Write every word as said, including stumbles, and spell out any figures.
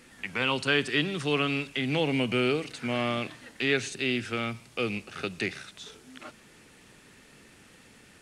Ik ben altijd in voor een enorme beurt, maar eerst even een gedicht.